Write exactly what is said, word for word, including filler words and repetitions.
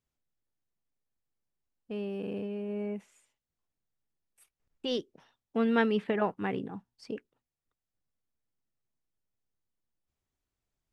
Es... Sí, un mamífero marino, sí.